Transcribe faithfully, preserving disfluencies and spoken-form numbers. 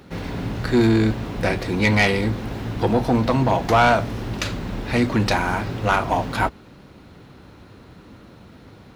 คือแต่ถึงยังไงผมก็คงต้องบอกว่าให้คุณจ๋าลาออกครับ